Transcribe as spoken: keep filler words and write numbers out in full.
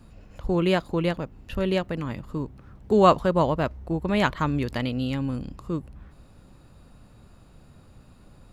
ครูเรียกครูเรียกแบบช่วยเรียกไปหน่อยคือกูเคยบอกว่าแบบกูก็ไม่อยากทำอยู่แต่ในนี้อะมึงคือ